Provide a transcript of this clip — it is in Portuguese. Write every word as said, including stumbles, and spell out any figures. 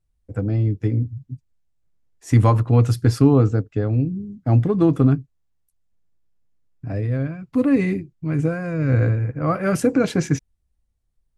Também tem, se envolve com outras pessoas, né? Porque é um, é um produto, né? Aí é por aí. Mas é. Eu, eu sempre achei esse